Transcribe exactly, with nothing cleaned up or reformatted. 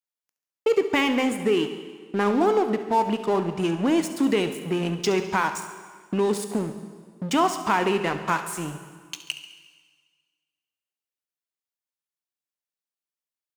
Independence Day na one of the public holiday wey students dey enjoy pass. No school, just parade and party.